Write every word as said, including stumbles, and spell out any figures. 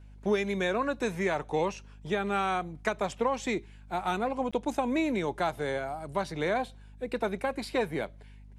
που ενημερώνεται διαρκώς για να καταστρώσει α, ανάλογα με το που θα μείνει ο κάθε βασιλέας ε, και τα δικά της σχέδια.